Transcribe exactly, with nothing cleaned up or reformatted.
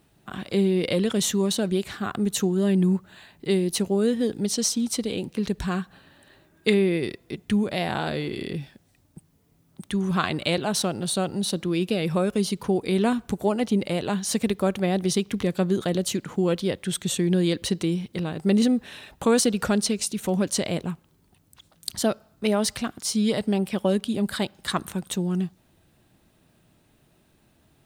øh, alle ressourcer, og vi ikke har metoder endnu øh, til rådighed, men så sige til det enkelte par, øh, du er... Øh, du har en alder sådan og sådan, så du ikke er i høj risiko, eller på grund af din alder, så kan det godt være, at hvis ikke du bliver gravid relativt hurtigt, at du skal søge noget hjælp til det, eller at man ligesom prøver at sætte i kontekst i forhold til alder. Så vil jeg også klart sige, at man kan rådgive omkring kramfaktorerne.